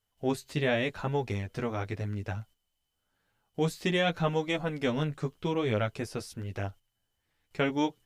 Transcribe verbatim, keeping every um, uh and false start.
오스트리아의 감옥에 들어가게 됩니다. 오스트리아 감옥의 환경은 극도로 열악했었습니다. 결국